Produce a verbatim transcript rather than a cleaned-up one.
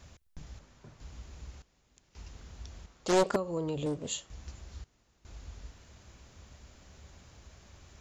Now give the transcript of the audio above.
Ты никого не любишь.